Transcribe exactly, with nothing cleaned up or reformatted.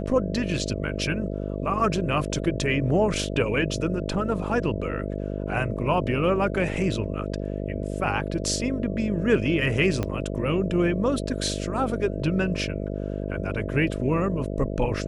prodigious dimension, large enough to contain more stowage than the ton of Heidelberg, and globular like a hazelnut. In fact, it seemed to be really a hazelnut grown to a most extravagant dimension, and that a great worm of proportion